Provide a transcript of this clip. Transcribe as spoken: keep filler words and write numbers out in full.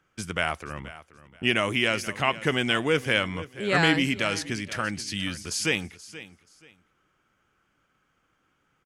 the bathroom. You know, he has the cop come in there with him, yeah. or maybe he does because he turns to use the sink.